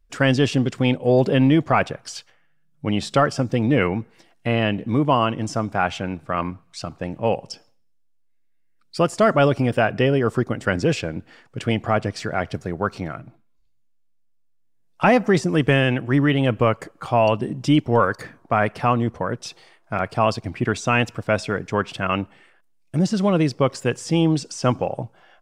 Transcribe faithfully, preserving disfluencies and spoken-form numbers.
transition between old and new projects. When you start something new and move on in some fashion from something old. So let's start by looking at that daily or frequent transition between projects you're actively working on. I have recently been rereading a book called Deep Work by Cal Newport. Uh, Cal is a computer science professor at Georgetown. And this is one of these books that seems simple,